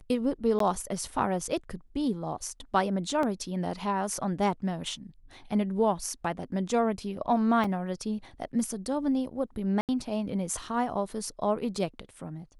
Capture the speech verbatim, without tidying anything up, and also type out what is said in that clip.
It would be lost as far as it could be lost by a majority in that House on that motion, and it was by that majority or minority that Mister Daubeny would be maintained in his high office or ejected from it.